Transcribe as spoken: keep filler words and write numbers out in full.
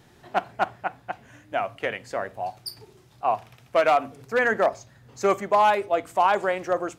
No, kidding. Sorry, Paul. Oh, but um, three hundred girls. So if you buy like five Range Rovers